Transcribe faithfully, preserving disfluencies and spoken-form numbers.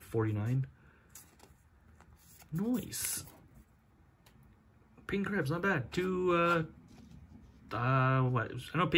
forty-nine. Nice. Pink Krebs, not bad. Two, uh, uh, what? I know